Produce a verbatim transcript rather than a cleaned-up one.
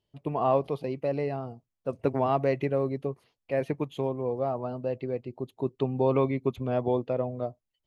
तुम आओ तो सही पहले यहाँ, तब तक वहां बैठी रहोगी तो कैसे कुछ सोल्व होगा? वहां बैठी बैठी कुछ कुछ तुम बोलोगी, कुछ मैं बोलता रहूंगा।